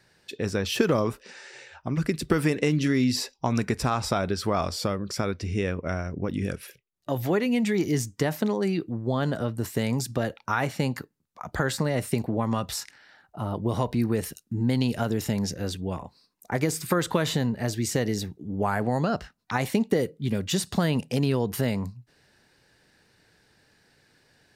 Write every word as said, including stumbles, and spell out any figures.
as I should have. I'm looking to prevent injuries on the guitar side as well. So I'm excited to hear uh, what you have. Avoiding injury is definitely one of the things, but I think personally, I think warm-ups uh, will help you with many other things as well. I guess the first question, as we said, is why warm up? I think that, you know, just playing any old thing